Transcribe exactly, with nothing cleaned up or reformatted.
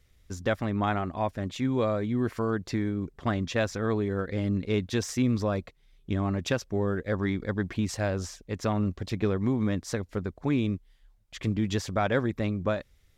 is definitely mine on offense. You uh, you referred to playing chess earlier, and it just seems like, you know, on a chessboard, every every piece has its own particular movement, except for the queen, which can do just about everything. But